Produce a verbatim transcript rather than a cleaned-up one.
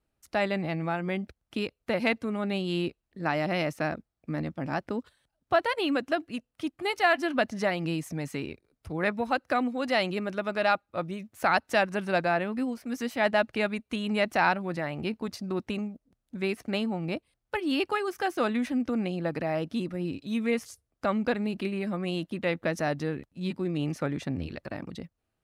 Style and environment के तहत उन्होंने ये लाया है, ऐसा मैंने पढ़ा। तो पता नहीं मतलब कितने चार्जर बच जाएंगे इसमें से, थोड़े बहुत कम हो जाएंगे। मतलब अगर आप अभी सात चार्जर लगा रहे होगे उसमें से शायद आपके अभी तीन या चार हो जाएंगे, कुछ दो तीन वेस्ट नहीं होंगे। पर ये कोई उसका सॉल्यूशन तो नहीं लग रहा है कि भाई ई वेस्ट कम करने के लिए हमें एक ही टाइप का चार्जर, ये कोई मेन सॉल्यूशन नहीं लग रहा है मुझे।